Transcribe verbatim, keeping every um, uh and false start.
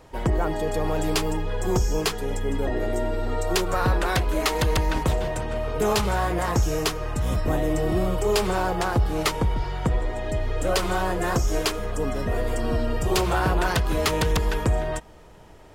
Come to Tomalimun, Kupum, Kumamake, Domanake, Malimun, Kumamake, Domanake, Kumamake.